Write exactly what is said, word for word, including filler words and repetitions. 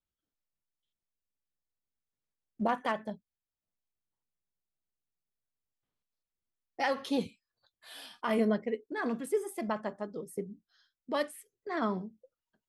Batata. É o quê? Ai, eu não acredito. Não, não precisa ser batata doce. Pode ser... Não.